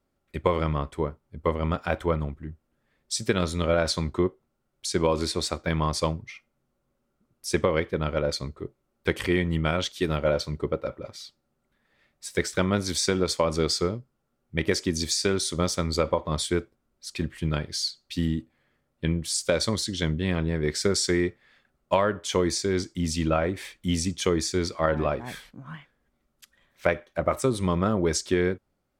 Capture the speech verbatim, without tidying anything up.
n'est pas vraiment toi, n'est pas vraiment à toi non plus. Si tu es dans une relation de couple, c'est basé sur certains mensonges, c'est pas vrai que tu es dans une relation de couple. Tu as créé une image qui est dans une relation de couple à ta place. C'est extrêmement difficile de se faire dire ça, mais qu'est-ce qui est difficile, souvent, ça nous apporte ensuite ce qui est le plus nice. Puis, il y a une citation aussi que j'aime bien en lien avec ça, c'est « Hard choices, easy life. Easy choices, hard life. » Ouais. Fait qu'à partir du moment où est-ce que